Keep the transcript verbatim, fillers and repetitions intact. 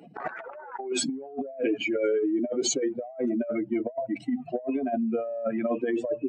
It's the old adage, uh, you never say die, you never give up, you keep plugging, and, uh, you know, days like this